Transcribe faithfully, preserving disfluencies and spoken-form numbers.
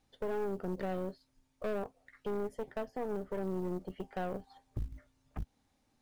fueron encontrados, o, en ese caso, no fueron identificados.